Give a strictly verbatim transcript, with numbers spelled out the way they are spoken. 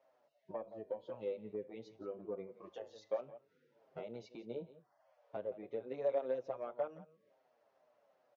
empat masih kosong ya, ini B P-nya sebelum goreng project diskon. Nah ini segini ada beda, nanti kita akan lihat samakan